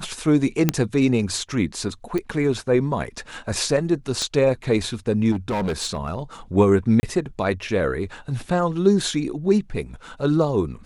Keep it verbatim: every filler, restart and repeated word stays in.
through the intervening streets as quickly as they might, ascended the staircase of the new domicile, were admitted by Jerry, and found Lucy weeping, alone,